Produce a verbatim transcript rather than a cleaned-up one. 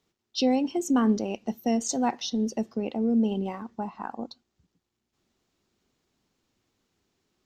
During his mandate the first elections of Greater Romania were held.